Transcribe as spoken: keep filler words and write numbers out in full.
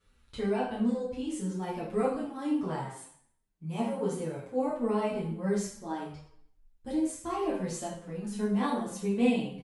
Tear up in little pieces like a broken wine glass. Never was there a poor bride in worse plight. But in spite of her sufferings, her malice remained.